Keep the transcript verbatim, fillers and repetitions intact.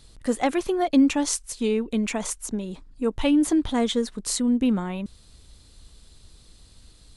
because everything that interests you interests me. Your pains and pleasures would soon be mine.